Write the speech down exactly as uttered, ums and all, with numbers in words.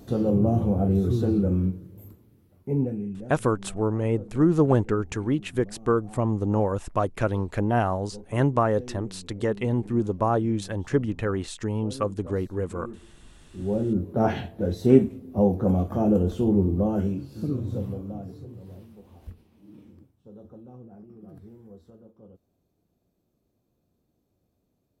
Efforts were made through the winter to reach Vicksburg from the north by cutting canals and by attempts to get in through the bayous and tributary streams of the Great River.